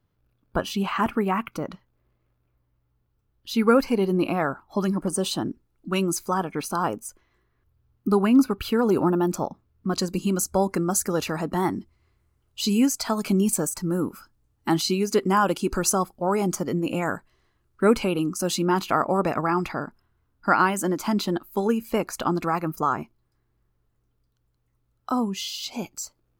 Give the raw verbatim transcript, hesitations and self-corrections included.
But she had reacted. She rotated in the air, holding her position, wings flat at her sides. The wings were purely ornamental, much as Behemoth's bulk and musculature had been. She used telekinesis to move, and she used it now to keep herself oriented in the air, rotating so she matched our orbit around her, her eyes and attention fully fixed on the dragonfly. Oh, shit,